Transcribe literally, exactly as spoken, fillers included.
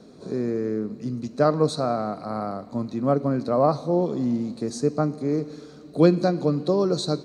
eh, invitarlos a, a continuar con el trabajo y que sepan que cuentan con todos los actores